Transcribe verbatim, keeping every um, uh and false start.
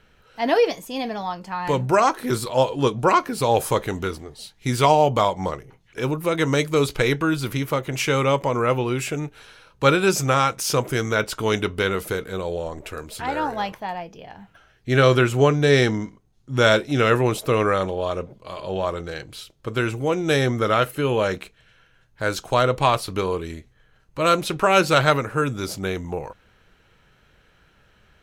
I know we haven't seen him in a long time. But Brock is all, look, Brock is all fucking business. He's all about money. It would fucking make those papers if he fucking showed up on Revolution, but it is not something that's going to benefit in a long-term scenario. I don't like that idea. You know, there's one name that, you know, everyone's throwing around a lot of uh, a lot of names, but there's one name that I feel like has quite a possibility, but I'm surprised I haven't heard this name more.